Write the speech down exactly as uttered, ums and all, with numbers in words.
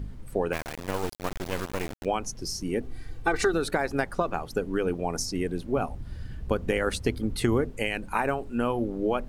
for that. I know as much as everybody wants to see it. I'm sure there's guys in that clubhouse that really want to see it as well. But they are sticking to it, and I don't know what